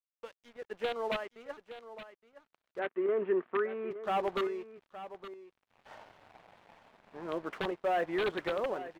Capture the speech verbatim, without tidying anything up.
You get the general idea. The general idea. Got the engine free, probably, probably, you know, over twenty-five years ago, and